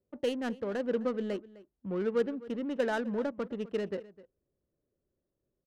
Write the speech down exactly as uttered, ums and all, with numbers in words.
கூட்டை நான் தொட விரும்பவில்லை. முழுவதும் கிருமிகளால் மூடப்பட்டிருக்கிறது.